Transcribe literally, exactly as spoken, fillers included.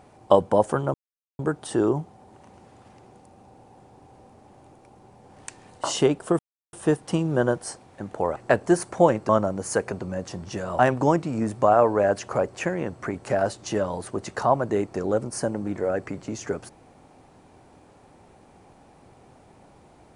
of buffer number two. Shake for fifteen minutes and pour out. At this point on the second dimension gel, I am going to use Bio-Rad's Criterion precast gels, which accommodate the eleven centimeter I P G strips.